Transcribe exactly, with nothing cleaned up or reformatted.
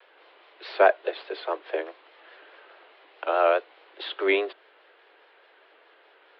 set this to something. Uh, screen